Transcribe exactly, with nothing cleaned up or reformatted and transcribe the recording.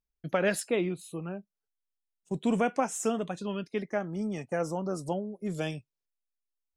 Me parece que é isso, né. O futuro vai passando a partir do momento que ele caminha, que as ondas vão e vêm.